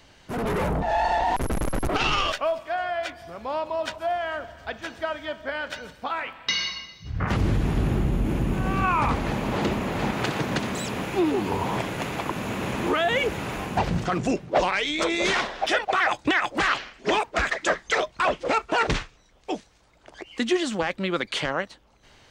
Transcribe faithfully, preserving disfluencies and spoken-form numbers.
Here we go. Okay, I'm almost there. I just gotta get past this pipe. Ah! Ray? Kung Fu. Now, now. Did you just whack me with a carrot?